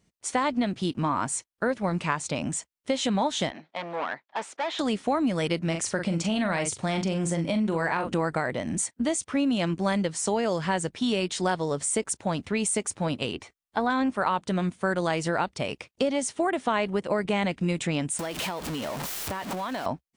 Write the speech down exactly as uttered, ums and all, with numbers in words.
sphagnum peat moss, earthworm castings, fish emulsion, and more. A specially formulated mix for containerized plantings and indoor-outdoor gardens. This premium blend of soil has a pH level of six point three to six point eight, allowing for optimum fertilizer uptake. It is fortified with organic nutrients like kelp meal, fat guano,